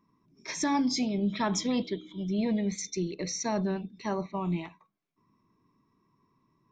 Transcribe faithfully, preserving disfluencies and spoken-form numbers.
Kazanjian graduated from the University of Southern California.